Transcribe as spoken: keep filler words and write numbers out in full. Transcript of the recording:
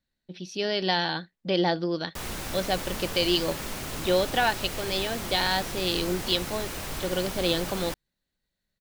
beneficio de la, de la duda. O sea, porque te digo, yo trabajé con ellos ya hace un tiempo, yo creo que serían como